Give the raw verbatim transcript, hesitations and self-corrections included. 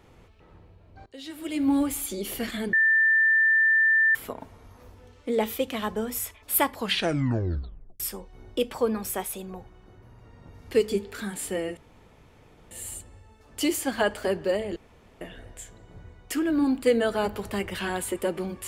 Je voulais moi aussi faire un enfant. La fée Carabosse s'approcha et prononça ces mots. Petite princesse, tu seras très belle. Tout le monde t'aimera pour ta grâce et ta bonté.